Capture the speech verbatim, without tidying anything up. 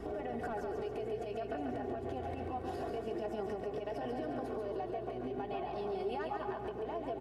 Pero en caso de que se llegue a presentar cualquier tipo de situación que usted quiera solución, pues poderla atender de manera inmediata, articulada.